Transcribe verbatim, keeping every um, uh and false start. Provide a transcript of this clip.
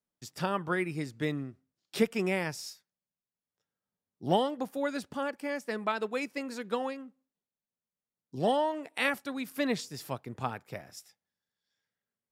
Because Tom Brady has been kicking ass long before this podcast, and by the way things are going, long after we finish this fucking podcast.